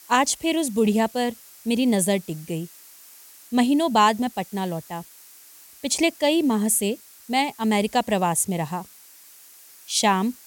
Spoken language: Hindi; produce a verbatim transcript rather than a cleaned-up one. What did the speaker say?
आज फिर उस बुढ़िया पर मेरी नज़र टिक गई। महीनों बाद मैं पटना लौटा। पिछले कई माह से मैं अमेरिका प्रवास में रहा। शाम